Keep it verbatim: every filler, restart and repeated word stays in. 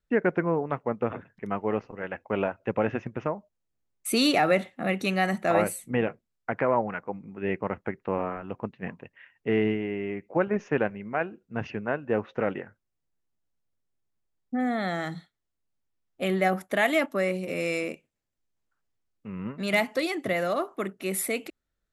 Sí, acá tengo unas cuantas que me acuerdo sobre la escuela. ¿Te parece si empezamos? Sí, a ver, a ver quién gana esta A ver, vez. mira, acá va una con, de- con respecto a los continentes. Eh, ¿cuál es el animal nacional de Australia? Ah, el de Australia, pues, eh, Mm, mira, estoy entre dos porque sé que